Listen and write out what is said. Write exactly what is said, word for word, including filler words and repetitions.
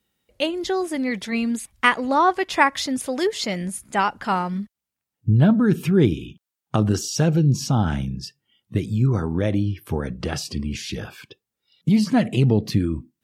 Angels in your dreams at law of attraction solutions dot com. Number three of the seven signs that you are ready for a destiny shift. You're just not able to